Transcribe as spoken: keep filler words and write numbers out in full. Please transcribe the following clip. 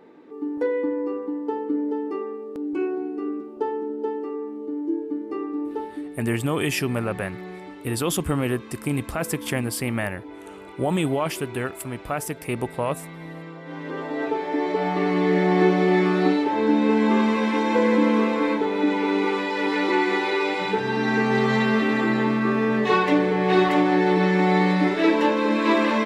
And there's no issue with la benne. It is also permitted to clean a plastic chair in the same manner. One may wash the dirt from a plastic tablecloth,